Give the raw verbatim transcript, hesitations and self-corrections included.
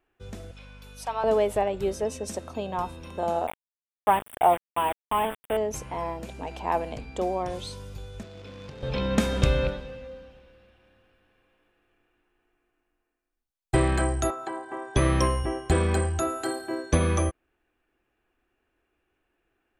Some other ways that I use this is to clean off the front of my appliances and my cabinet doors.